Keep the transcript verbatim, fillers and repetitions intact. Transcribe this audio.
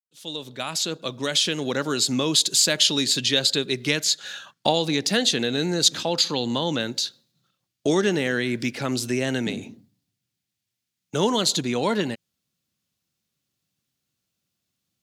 full of gossip, aggression, whatever is most sexually suggestive, it gets all the attention. And in this cultural moment, ordinary becomes the enemy. No one wants to be ordinary.